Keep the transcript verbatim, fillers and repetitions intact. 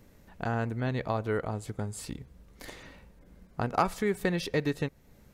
and many other, as you can see. And after you finish editing